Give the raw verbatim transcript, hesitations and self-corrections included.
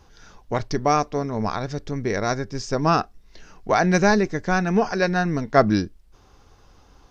وارتباط ومعرفة بإرادة السماء، وأن ذلك كان معلنا من قبل.